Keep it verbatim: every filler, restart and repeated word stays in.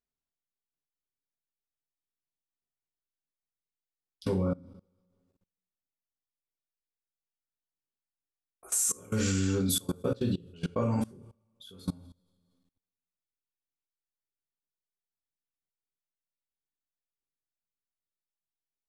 Ouais. Ça, je ne saurais pas te dire, j'ai pas l'info sur ça.